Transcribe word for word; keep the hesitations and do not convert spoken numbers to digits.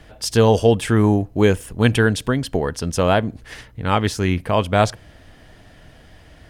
still hold true with winter and spring sports. And so I'm, you know, obviously college basketball